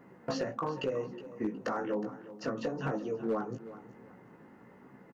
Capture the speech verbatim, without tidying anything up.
石崗嘅元大路就真係要搵